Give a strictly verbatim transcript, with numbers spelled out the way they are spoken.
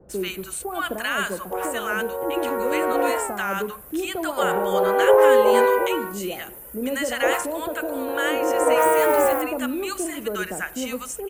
feitos com atraso ou parcelado em que o governo do estado quita o abono natalino em dia. Minas Gerais conta com mais de seiscentos e trinta mil servidores ativos